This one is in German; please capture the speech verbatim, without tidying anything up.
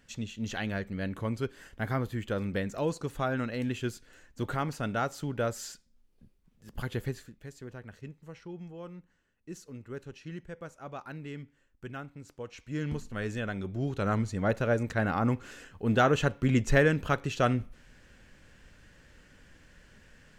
nicht, nicht eingehalten werden konnte. Dann kam natürlich, da sind Bands ausgefallen und ähnliches. So kam es dann dazu, dass praktisch der Festivaltag nach hinten verschoben worden ist und Red Hot Chili Peppers aber an dem benannten Spot spielen mussten, weil die sind ja dann gebucht, danach müssen die weiterreisen, keine Ahnung. Und dadurch hat Billy Talent praktisch dann